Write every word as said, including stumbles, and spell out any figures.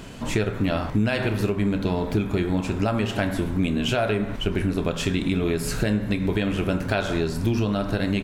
sierpnia. Najpierw zrobimy to tylko i wyłącznie dla mieszkańców gminy Żary, żebyśmy zobaczyli, ilu jest chętnych, bo wiem, że wędkarzy jest dużo na terenie